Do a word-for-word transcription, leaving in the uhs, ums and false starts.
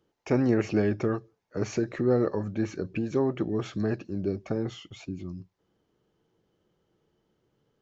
Ten years later, a sequel of this episode was made in the tenth season.